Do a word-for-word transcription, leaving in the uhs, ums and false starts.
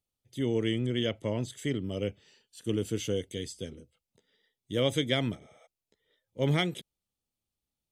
trettio år yngre japansk filmare skulle försöka istället. Jag var för gammal. Om han